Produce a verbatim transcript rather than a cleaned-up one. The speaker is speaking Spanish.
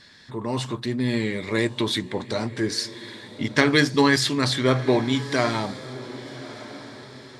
Conozco, tiene retos importantes y tal vez no es una ciudad bonita